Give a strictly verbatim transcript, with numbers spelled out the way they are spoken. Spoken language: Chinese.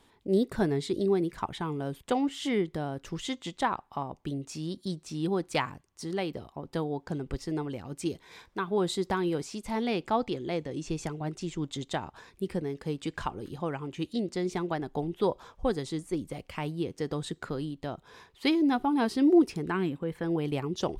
你可能是因为你考上了中式的厨师执照哦，丙级、乙级或甲之类的哦，这我可能不是那么了解。那或者是当你有西餐类、糕点类的一些相关技术执照，你可能可以去考了以后，然后去应征相关的工作，或者是自己在开业，这都是可以的。所以呢，芳疗师目前当然也会分为两种，